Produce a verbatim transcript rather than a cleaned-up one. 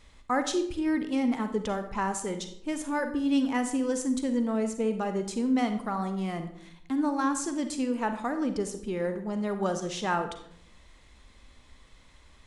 Archie peered in at the dark passage, his heart beating as he listened to the noise made by the two men crawling in, and the last of the two had hardly disappeared when there was a shout.